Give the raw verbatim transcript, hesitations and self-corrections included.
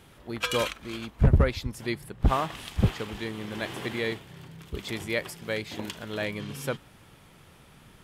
we've got the preparation to do for the path, which I'll be doing in the next video, which is the excavation and laying in the sub